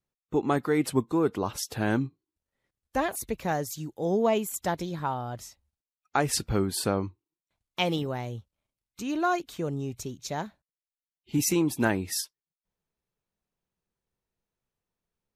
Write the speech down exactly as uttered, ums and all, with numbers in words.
But my grades were good last term. That's because you always study hard. I suppose so. Anyway, do you like your new teacher? He seems nice.